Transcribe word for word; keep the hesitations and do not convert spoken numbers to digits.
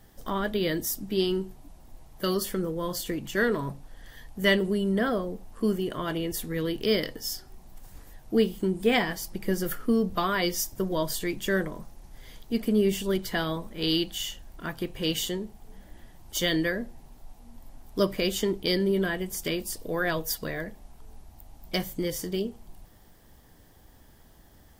audience being those from the Wall Street Journal, then we know who the audience really is. We can guess because of who buys the Wall Street Journal. You can usually tell age, occupation, gender, location in the United States or elsewhere, ethnicity,